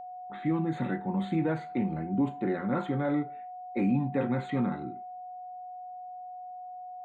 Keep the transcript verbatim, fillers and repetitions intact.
Acciones reconocidas en la industria nacional e internacional.